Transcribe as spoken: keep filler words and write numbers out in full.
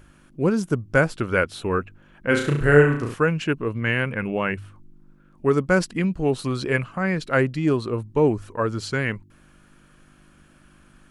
What is the best of that sort, as compared with the friendship of man and wife, where the best impulses and highest ideals of both are the same?